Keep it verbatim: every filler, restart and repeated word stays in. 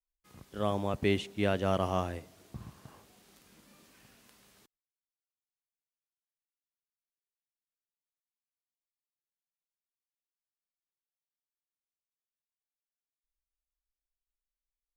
Drama पेश किया जा रहा है।